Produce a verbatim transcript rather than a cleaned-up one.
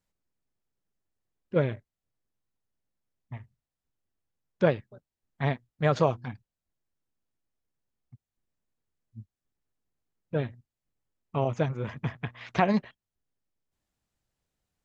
对，哎，对，哎，没有错，哎，对，哦，这样子，可能